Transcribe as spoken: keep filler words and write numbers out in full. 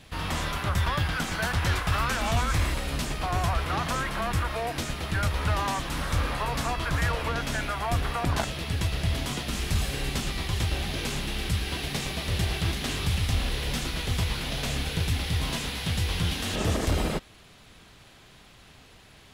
The front suspension is not hard, uh, not very comfortable, just uh, a little tough to deal with in the rough stuff.